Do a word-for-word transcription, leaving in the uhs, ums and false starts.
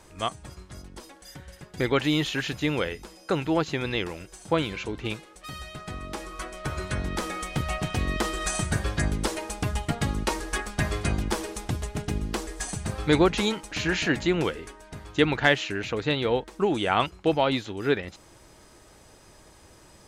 吗？美国之音时事经纬，更多新闻内容，欢迎收听。美国之音时事经纬节目开始，首先由陆洋播报一组热点。